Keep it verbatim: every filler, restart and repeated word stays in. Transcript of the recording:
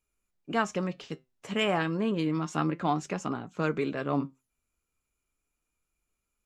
ganska mycket träning i en massa amerikanska sådana förebilder. De